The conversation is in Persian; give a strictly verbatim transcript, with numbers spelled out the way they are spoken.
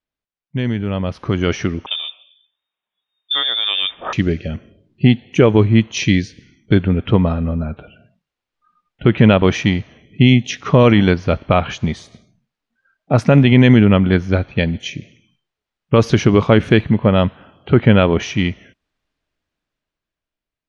نمیدونم از کجا شروع کنم. چی بگم؟ هیچ جا و هیچ چیز بدون تو معنا نداره. تو که نباشی هیچ کاری لذت بخش نیست. اصلا دیگه نمیدونم لذت یعنی چی. راستشو بخوای فکر میکنم تو که نباشی